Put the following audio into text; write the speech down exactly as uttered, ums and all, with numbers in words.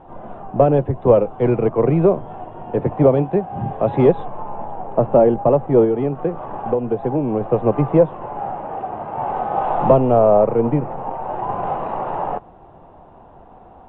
Van a efectuar el recorrido, efectivamente, así es, hasta el Palacio de Oriente, donde, según nuestras noticias, van a rendir